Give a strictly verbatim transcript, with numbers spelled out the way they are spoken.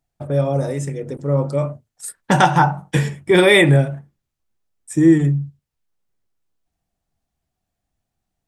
feo ahora, dice que te provocó. Qué bueno. Sí.